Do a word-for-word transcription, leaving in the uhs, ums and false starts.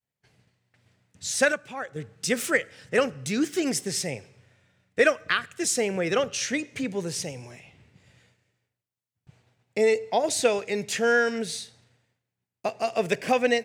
Set apart. They're different. They don't do things the same. They don't act the same way. They don't treat people the same way. And it also, in terms of the covenant